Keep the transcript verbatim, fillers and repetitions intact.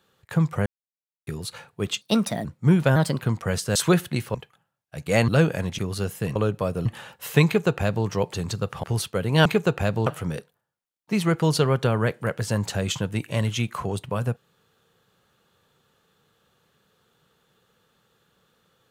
compress molecules, which in turn move out and compress their swiftly followed. Again, low energy molecules are thin, followed by the. Think of the pebble dropped into the pond, spreading out. Think of the pebble out from it. These ripples are a direct representation of the energy caused by the